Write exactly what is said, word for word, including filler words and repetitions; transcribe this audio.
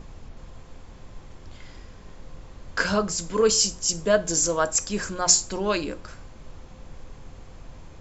как сбросить тебя до заводских настроек